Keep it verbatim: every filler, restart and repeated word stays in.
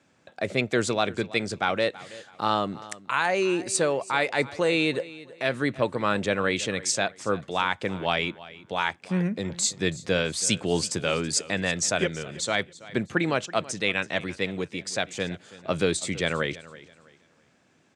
I think there's a lot of good things about it. Um, I so I, I played every Pokemon generation except for Black and White, Black mm-hmm. and the the sequels to those, and then Sun and Moon. So I've been pretty much up to date on everything with the exception of those two generations.